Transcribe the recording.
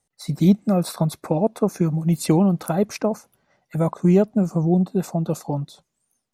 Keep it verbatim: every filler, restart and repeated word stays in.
Sie dienten als Transporter für Munition und Treibstoff, evakuierten Verwundete von der Front.